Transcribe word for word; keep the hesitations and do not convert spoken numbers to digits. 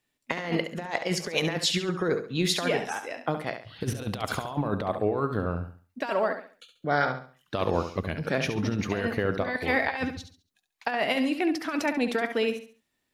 And that is great. And that's your group. You started yes, that. Yeah. Okay. Is that a .com or .org or? .org. Wow. .org. Okay. Okay. Children's Rare Care dot org. Uh, and you can contact me directly